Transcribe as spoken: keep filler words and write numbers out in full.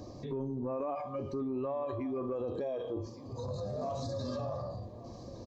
व रहमतुल्लाहि व बरकातुहू।